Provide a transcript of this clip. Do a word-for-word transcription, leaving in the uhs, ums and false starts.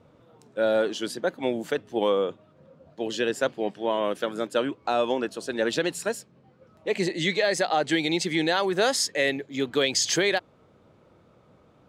Euh, je sais pas comment vous faites pour, euh, pour gérer ça, pour pouvoir faire des interviews avant d'être sur scène. Il n'y avait jamais de stress? Yeah, because you guys are doing an interview now with us and you're going straight up.